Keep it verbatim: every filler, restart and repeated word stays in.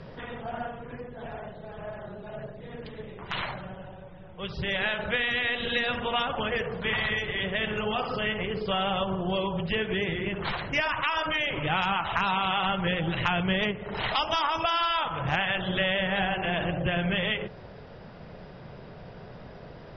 وسيف اللي ضربت به الوصي صوب جبين يا حامي يا حامي الحمي الله الله بهالليلة الدمي